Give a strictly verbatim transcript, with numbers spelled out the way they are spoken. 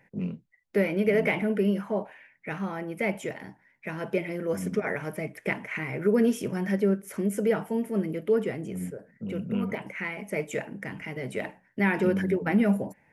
嗯，对，你给它擀成饼以后，然后你再卷，然后变成一个螺丝转嗯儿，然后再擀开。如果你喜欢它就层次比较丰富呢，你就多卷几嗯次，就多嗯嗯擀开再卷，擀开再卷，那样就它就嗯。完全混合。